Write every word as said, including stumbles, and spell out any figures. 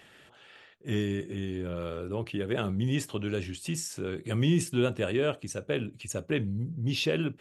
Et, et euh, donc, il y avait un ministre de la Justice, euh, un ministre de l'Intérieur qui s'appelle, qui s'appelait Michel